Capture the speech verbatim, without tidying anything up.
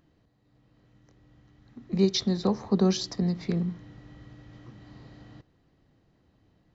вечный зов художественный фильм